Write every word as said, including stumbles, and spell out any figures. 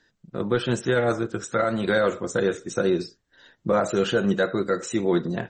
в большинстве развитых стран, не говоря уже про Советский Союз, была совершенно не такой, как сегодня.